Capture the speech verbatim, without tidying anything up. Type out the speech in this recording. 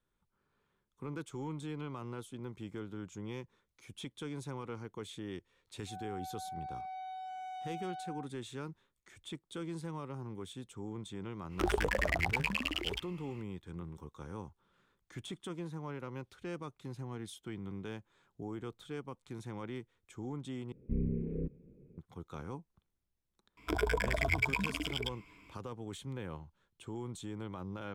그런데 좋은 지인을 만날 수 있는 비결들 중에 규칙적인 생활을 할 것이 제시되어 있었습니다. 해결책으로 제시한 규칙적인 생활을 하는 것이 좋은 지인을 만날 수 있다는데 어떤 도움이 되는 걸까요? 규칙적인 생활이라면 틀에 박힌 생활일 수도 있는데 오히려 틀에 박힌 생활이 좋은 지인이 걸까요? 네, 저도 그 테스트를 한번 받아보고 싶네요. 좋은 지인을 만날